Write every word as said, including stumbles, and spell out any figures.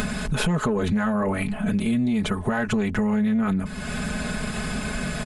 The circle was narrowing, and the Indians were gradually drawing in on them.